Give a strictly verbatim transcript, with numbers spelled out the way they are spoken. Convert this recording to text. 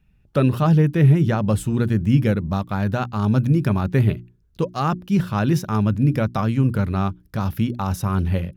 تنخواہ لیتے ہیں یا بصورت دیگر باقاعدہ آمدنی کماتے ہیں تو آپ کی خالص آمدنی کا تعین کرنا کافی آسان ہے۔